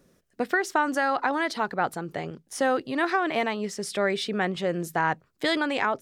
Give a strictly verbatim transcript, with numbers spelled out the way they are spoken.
But first, Fonzo, I want to talk about something. So you know how in Anna Yusa's story she mentions that feeling on the outside